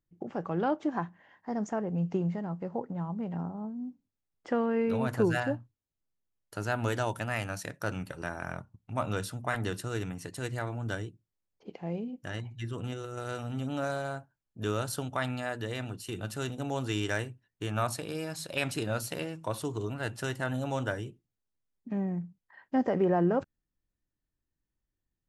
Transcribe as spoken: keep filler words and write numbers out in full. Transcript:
Cũng phải có lớp chứ hả? Hay làm sao để mình tìm cho nó cái hội nhóm để nó Đúng chơi rồi, thật thử trước? ra thật ra mới đầu cái này nó sẽ cần kiểu là mọi người xung quanh đều chơi thì mình sẽ chơi theo cái môn đấy. Thì đấy. Đấy, ví dụ như những ờ, đứa xung quanh ờ, đứa em của chị nó chơi những cái môn gì đấy thì nó sẽ em chị nó sẽ có xu hướng là chơi theo những cái môn đấy. Ừ. Nhưng tại vì là lớp